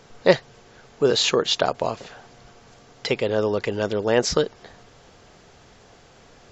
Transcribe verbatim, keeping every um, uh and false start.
eh, with a short stop off. Take another look at another lancelet.